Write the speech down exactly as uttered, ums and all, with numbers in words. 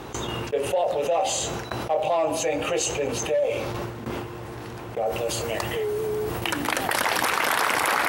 that fought with us upon Saint Crispin's Day. God bless America.